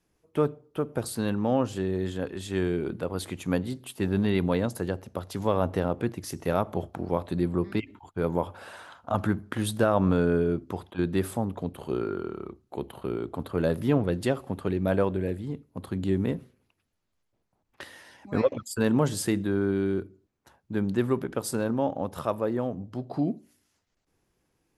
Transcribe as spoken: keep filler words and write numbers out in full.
Toi toi personnellement, j'ai j'ai j'ai d'après ce que tu m'as dit, tu t'es donné les moyens, c'est-à-dire tu es parti voir un thérapeute et cetera pour pouvoir te développer, Mhm. pour avoir un peu plus d'armes euh, pour te défendre contre, euh, contre, contre la vie, on va dire, contre les malheurs de la vie, entre guillemets. Mais moi, Ouais. personnellement, j'essaye de, de me développer personnellement en travaillant beaucoup